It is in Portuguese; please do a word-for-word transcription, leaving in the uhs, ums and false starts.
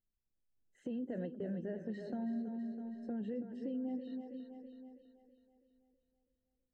Sim, também temos essas que são, são jeitozinhas.